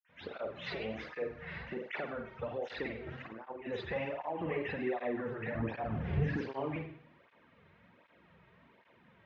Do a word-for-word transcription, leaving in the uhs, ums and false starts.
of saints that, that covered the whole city. From Alameda, Spain, all the way to the L A River downtown. This is Logan.